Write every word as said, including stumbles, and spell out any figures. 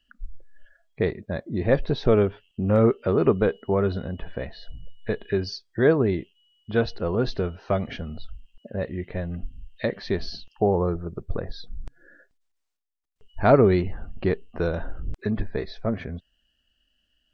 Okay, now you have to sort of know a little bit what is an interface. It is really just a list of functions that you can access all over the place. How do we get the interface functions?